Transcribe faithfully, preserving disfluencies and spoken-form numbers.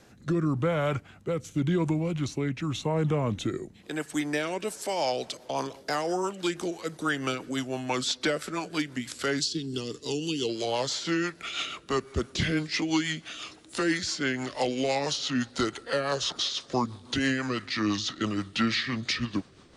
Good or bad, that's the deal the legislature signed on to. And if we now default on our legal agreement, we will most definitely be facing not only a lawsuit, but potentially facing a lawsuit that asks for damages in addition to the